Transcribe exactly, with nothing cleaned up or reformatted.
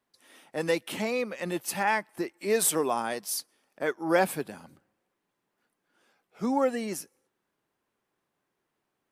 And they came and attacked the Israelites at Rephidim. Who are these